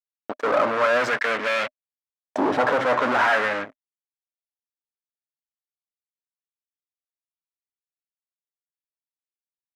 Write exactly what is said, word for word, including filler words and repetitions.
تبقى مميزة كده، اللي هي تبقي فاكرة فيها كل حاجة يعني.